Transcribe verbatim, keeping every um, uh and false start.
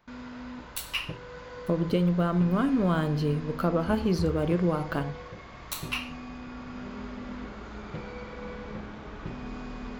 Obugyenyi bwa munywani wangye bukabaho ah'eizooba ry'orwakane.